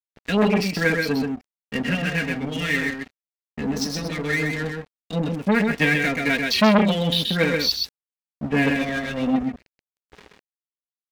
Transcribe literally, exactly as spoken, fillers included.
L E D strips and, and how to have them wired. And this is on the Ranger. On the front deck, I've got two long strips that are um,